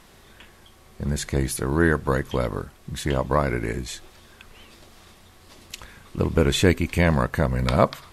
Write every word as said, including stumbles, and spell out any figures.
in this case the rear brake lever. You can see how bright it is. A little bit of shaky camera coming up.